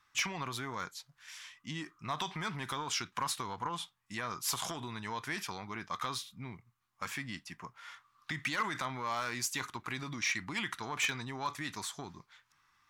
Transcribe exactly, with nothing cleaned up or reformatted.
Почему он развивается? И на тот момент мне казалось, что это простой вопрос. Я со сходу на него ответил. Он говорит, оказывается, ну, офигеть, типа, ты первый там из тех, кто предыдущие были, кто вообще на него ответил сходу.